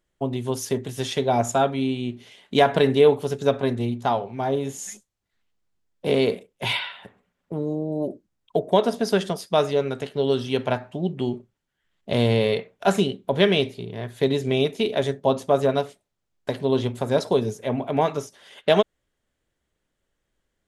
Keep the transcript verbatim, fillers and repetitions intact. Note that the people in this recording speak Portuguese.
onde você precisa chegar, sabe? E, e aprender o que você precisa aprender e tal. Mas é, o, o quanto as pessoas estão se baseando na tecnologia para tudo. É, assim, obviamente, né, felizmente, a gente pode se basear na tecnologia para fazer as coisas. É uma, é uma das, é uma